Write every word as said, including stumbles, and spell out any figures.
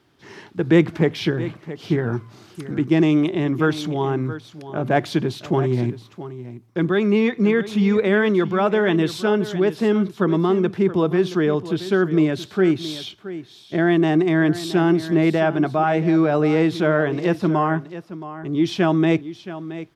The big picture, big picture here, here, beginning in verse one of Exodus twenty-eight. And bring near, near to you Aaron, your brother, and his sons with him from among the people of Israel to serve me as priests. Aaron and Aaron's sons, Nadab and Abihu, Eleazar and Ithamar. And you shall make